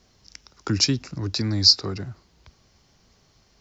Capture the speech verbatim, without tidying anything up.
включить утиные истории